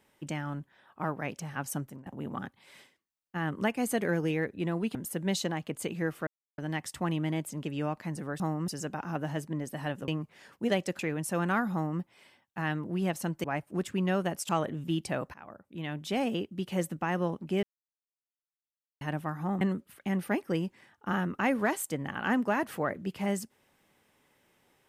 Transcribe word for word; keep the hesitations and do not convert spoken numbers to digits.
down our right to have something that we want. Um, like I said earlier, you know, we can submission. I could sit here for the next twenty minutes and give you all kinds of verse homes is about how the husband is the head of the thing we like to true. And so in our home, um, we have something wife, which we know that's call it veto power, you know, J, because the Bible gives the head of our home. And, and frankly, um, I rest in that. I'm glad for it because